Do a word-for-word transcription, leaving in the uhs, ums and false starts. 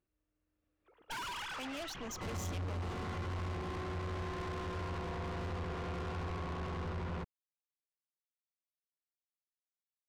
Конечно, спасибо.